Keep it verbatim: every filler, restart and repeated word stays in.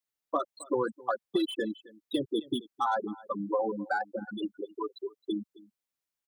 but storage partition simply keeps items from rolling back underneath the source.